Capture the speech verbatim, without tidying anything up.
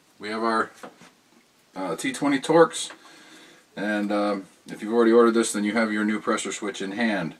we have our uh, T twenty Torx, and um, if you've already ordered this, then you have your new pressure switch in hand.